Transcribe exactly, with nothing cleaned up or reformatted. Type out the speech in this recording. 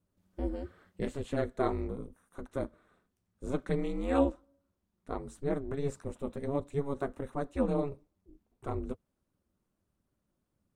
Угу. Если человек там как-то закаменел, там смерть близкого, что-то, и вот его так прихватило, и он там